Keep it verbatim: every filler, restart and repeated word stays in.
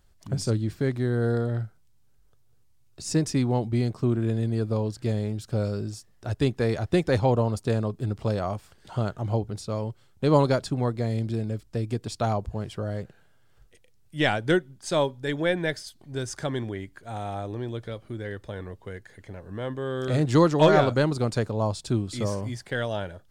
And so you figure since he won't be included in any of those games, because I think they I think they hold on to stand in the playoff hunt. I'm hoping so. They've only got two more games, and if they get the style points right. Yeah, they're so they win next this coming week. Uh, let me look up who they're playing real quick. I cannot remember. And Georgia or oh, yeah. Alabama's going to take a loss too. So East, East Carolina.